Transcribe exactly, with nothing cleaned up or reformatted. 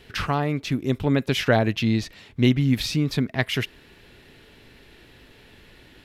trying to implement the strategies. Maybe you've seen some exercise